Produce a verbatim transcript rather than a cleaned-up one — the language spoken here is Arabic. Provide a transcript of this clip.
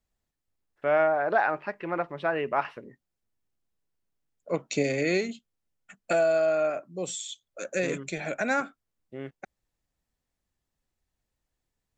فلا، انا اتحكم انا في مشاعري يبقى احسن يعني. اوكي. آه بص. آه، مم. اوكي حلو. انا مم.